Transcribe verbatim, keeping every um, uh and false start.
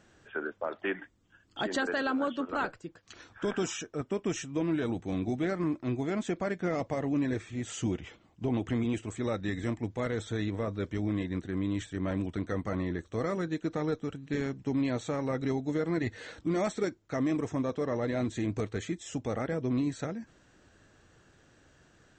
de partid. Aceasta e la modul practic. Totuși, totuși, domnule Lupu, în guvern, în guvern se pare că apar unele fisuri. Domnul prim-ministru Filat, de exemplu, pare să-i vadă pe unii dintre miniștri mai mult în campanie electorală decât alături de domnia sa la greu guvernării. Dumneavoastră, ca membru fondator al Alianței, împărtășiți supărarea domniei sale?